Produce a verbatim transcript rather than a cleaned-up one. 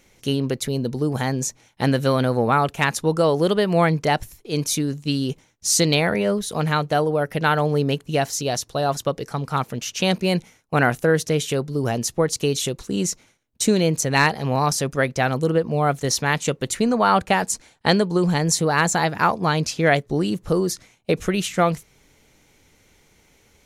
game between the Blue Hens and the Villanova Wildcats. We'll go a little bit more in depth into the scenarios on how Delaware could not only make the F C S playoffs, but become conference champion on our Thursday show, Blue Hen Sports Gauge. So please tune into that, and we'll also break down a little bit more of this matchup between the Wildcats and the Blue Hens, who, as I've outlined here, I believe pose a pretty strong